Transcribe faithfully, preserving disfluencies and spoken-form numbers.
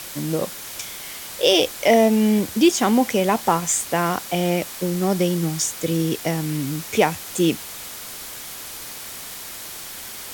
E, ehm, diciamo che la pasta è uno dei nostri, ehm, piatti